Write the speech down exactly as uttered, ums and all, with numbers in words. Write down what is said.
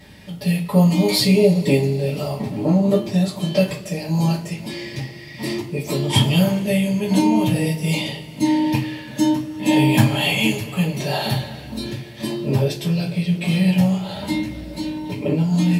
No te conocí, entiende la broma, no te das cuenta que te amo a ti. Y cuando soñando yo me enamoré de ti. Y ya me di cuenta, no eres tú la que yo quiero. Me enamoré.